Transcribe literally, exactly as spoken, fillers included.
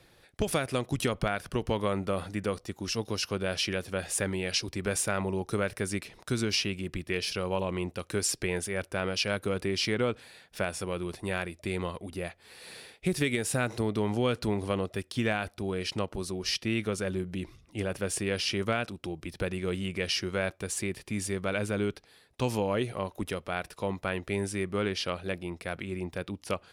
Pofátlan kutyapárt, propaganda, didaktikus okoskodás, illetve személyes úti beszámoló következik közösségépítésről, valamint a közpénz értelmes elköltéséről. Felszabadult nyári téma, ugye? Hétvégén Szentnódon voltunk, van ott egy kilátó és napozó stég, az előbbi életveszélyessé vált, utóbbit pedig a jégeső verte szét tíz évvel ezelőtt. Tavaly a kutyapárt kampány pénzéből és a leginkább érintett utca